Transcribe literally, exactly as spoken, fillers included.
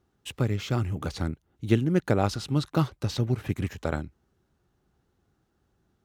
بہٕ چھس پریشان ہیُو گژھان ییٚلہ نہٕ مےٚ کلاسس منٛز کانٛہہ تصور فکرِ چھ تران۔